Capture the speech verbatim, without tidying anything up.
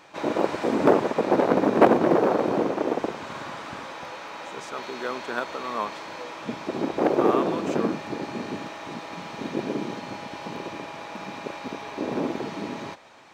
Is something going to happen or not? I'm not sure.